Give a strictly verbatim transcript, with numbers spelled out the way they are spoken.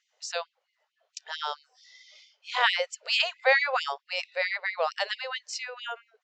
So, um, yeah, it's we ate very well. We ate very, very well, and then we went to um